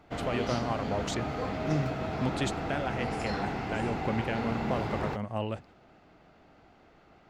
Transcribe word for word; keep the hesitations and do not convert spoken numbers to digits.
vai jotain arvauksia. Mm. Mutta siis tällä hetkellä tämä joukkue, mikä on palkkakaton alle,